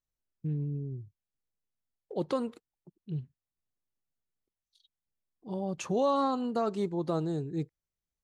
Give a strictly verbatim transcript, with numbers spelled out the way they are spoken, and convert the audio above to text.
음, 어떤, 음, 어, 좋아한다기보다는